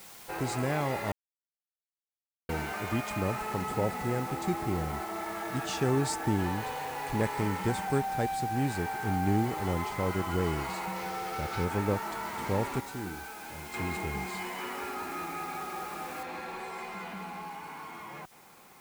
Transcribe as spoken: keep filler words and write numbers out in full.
is now on of each month from twelve p m to two p m Each show is themed, connecting disparate types of music in new and uncharted ways. That's Overlooked, twelve to two on Tuesdays.